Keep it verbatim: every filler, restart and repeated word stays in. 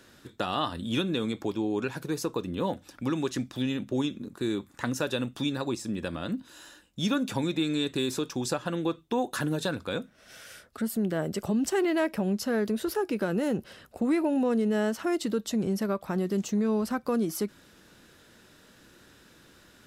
이런 내용의 보도를 하기도 했었거든요. 물론 뭐 지금 부인, 보인, 그 당사자는 부인하고 있습니다만 이런 경위 등에 대해서 조사하는 것도 가능하지 않을까요? 그렇습니다. 이제 검찰이나 경찰 등 수사기관은 고위 공무원이나 사회 지도층 인사가 관여된 중요 사건이 있을